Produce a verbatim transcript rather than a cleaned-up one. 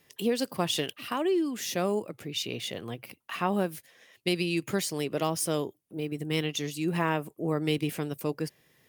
Here's a question. How do you show appreciation? Like, how have maybe you personally, but also maybe the managers you have, or maybe from the focus